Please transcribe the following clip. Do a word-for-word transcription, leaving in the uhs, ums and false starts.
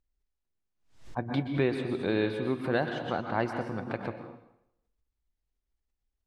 هتجيب صدور آه، صدور فراخ. شوف بقى انت عايز تاكل، محتاج تاكل